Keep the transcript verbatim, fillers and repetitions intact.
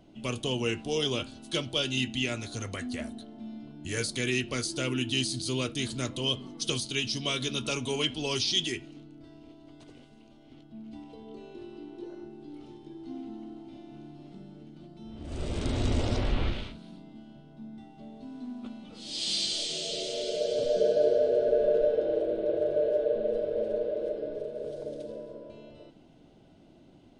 портовое пойло в компании пьяных работяг. Я скорее поставлю десять золотых на то, что встречу мага на торговой площади.